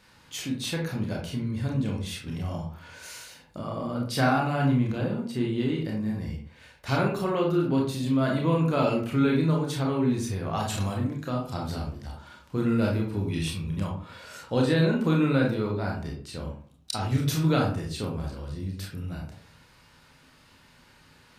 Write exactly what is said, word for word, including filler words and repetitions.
출첵합니다. 김현정 씨군요. 어, 자나님인가요? 제이 엔 엔 에이. 다른 컬러도 멋지지만 이번 가을 블랙이 너무 잘 어울리세요. 아, 저 말입니까? 감사합니다. 보이는 라디오 보고 계시는군요. 어제는 보이는 라디오가 안 됐죠. 아, 유튜브가 안 됐죠. 맞아, 어제 유튜브는 안 됐죠.